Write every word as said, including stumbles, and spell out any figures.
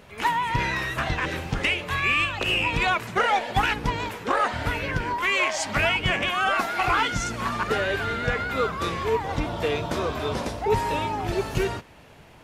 Det är inga problem! Vi spränger hela plats! Den lilla gubben går till den gubben och den går till